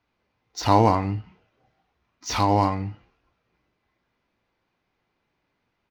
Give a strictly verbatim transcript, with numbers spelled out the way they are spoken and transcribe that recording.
曹昂，曹昂